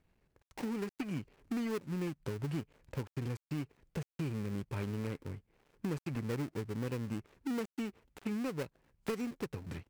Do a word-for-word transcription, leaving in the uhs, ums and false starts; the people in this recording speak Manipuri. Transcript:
ꯈꯣꯜ ꯑꯁꯤꯒꯤ ꯃꯤꯑꯣꯠ-ꯃꯤꯅꯩ ꯇꯧꯕꯒꯤ ꯊꯧꯁꯤꯜ ꯑꯁꯤ ꯇꯁꯦꯡꯅ ꯃꯤꯄꯥꯏꯅꯤꯡꯉꯥꯏ ꯑꯣꯏ꯫ ꯃꯁꯤꯒꯤ ꯃꯔꯨꯑꯣꯏꯕ ꯃꯔꯝꯗꯤ ꯃꯁꯤ ꯊꯤꯡꯅꯕ ꯀꯔꯤꯝꯇ ꯇꯧꯗ꯭ꯔꯤ꯫